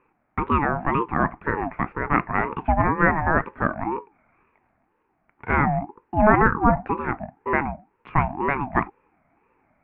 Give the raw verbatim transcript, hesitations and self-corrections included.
I get over it, I like comics, that's my background. If you're going to run an art department, um, you might not want to have money, train money, but